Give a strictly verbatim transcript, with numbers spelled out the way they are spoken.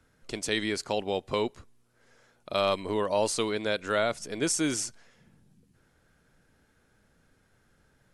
Kentavious Caldwell-Pope, um, who are also in that draft. And this is